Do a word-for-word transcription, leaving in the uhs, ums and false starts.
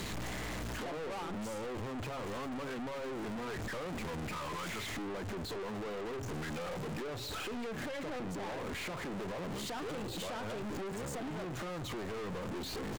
Well, my old hometown, in my, in my, in my current hometown, I just feel like it's a long way away from me now, but yes. In your current hometown? Shocking development. Shocking, yes, shocking. With some even in France we hear about these things.